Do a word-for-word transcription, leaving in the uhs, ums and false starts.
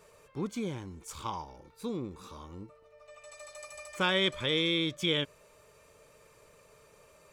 不见草纵横，栽培兼